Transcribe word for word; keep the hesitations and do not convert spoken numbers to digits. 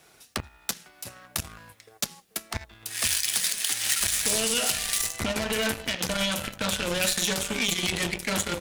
Bu arada normalde ben yani banyo yaptıktan sonra veya sıcak su iyice yedirdikten sonra